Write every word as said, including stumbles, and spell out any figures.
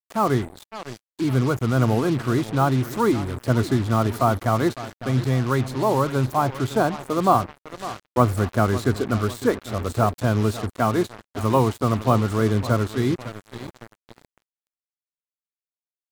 counties. Even with a minimal increase, ninety-three of Tennessee's ninety-five counties maintained rates lower than five percent for the month. Rutherford County sits at number six on the top ten list of counties with the lowest unemployment rate in Tennessee.